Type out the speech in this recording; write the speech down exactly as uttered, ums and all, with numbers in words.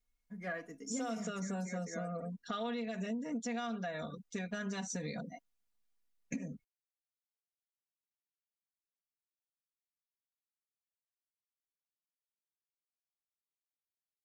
かけられてて、いやいや、そうそうそうそう。香りが全然違うんだよっていう感じはするよね。